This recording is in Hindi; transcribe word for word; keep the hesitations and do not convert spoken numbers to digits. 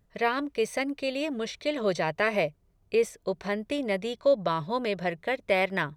राम किसन के लिए मुश्किल हो जाता है, इस उफनती नदी को बांहों में भरकर तैरना